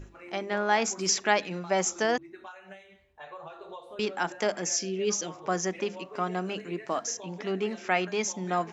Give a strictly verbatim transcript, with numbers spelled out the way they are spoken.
Analysts describe investors bid after a series of positive economic reports, including Friday's November